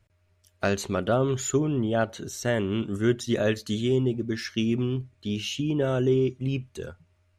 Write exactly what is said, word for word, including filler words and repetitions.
Als Madame Sun Yat-sen wird sie als diejenige beschrieben, die China liebte.